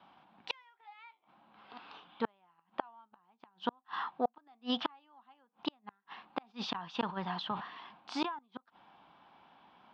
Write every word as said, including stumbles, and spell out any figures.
就有可能。对呀、啊，大王本来想说我不能离开，因为我还有电啊。但是小谢回答说，只要你说